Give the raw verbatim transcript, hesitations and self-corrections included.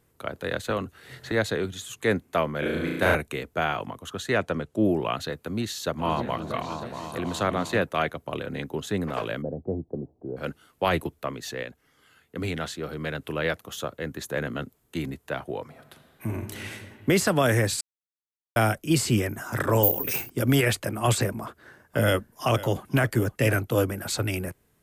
asiakkaita. Ja se, on, se jäsenyhdistyskenttä on meille hyvin tärkeä pääoma, koska sieltä me kuullaan se, että missä maa makaa. Eli me saadaan sieltä aika paljon niin kuin signaaleja meidän kehittämistyöhön, vaikuttamiseen ja mihin asioihin meidän tulee jatkossa entistä enemmän kiinnittää huomiota. Hmm. Missä vaiheessa tämä isien rooli ja miesten asema ö, alkoi näkyä teidän toiminnassa niin, että